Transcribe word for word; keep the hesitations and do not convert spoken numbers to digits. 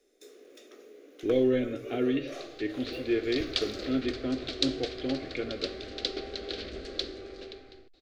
Warren Harris est considéré comme un des peintres importants du Canada.